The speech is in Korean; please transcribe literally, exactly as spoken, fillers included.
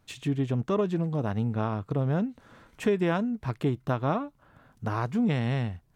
지지율이 좀 떨어지는 것 아닌가. 그러면 최대한 밖에 있다가 나중에